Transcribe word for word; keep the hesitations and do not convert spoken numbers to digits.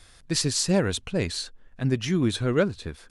This is Sarah's place, and the Jew is her relative.